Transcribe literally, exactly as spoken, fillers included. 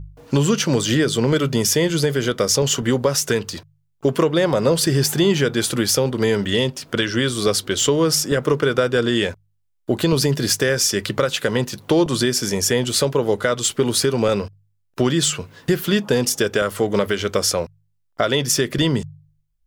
Nos últimos dias, o número de incêndios em vegetação subiu bastante. O problema não se restringe à destruição do meio ambiente, prejuízos às pessoas e à propriedade alheia. O que nos entristece é que praticamente todos esses incêndios são provocados pelo ser humano. Por isso, reflita antes de atear fogo na vegetação. Além de ser crime,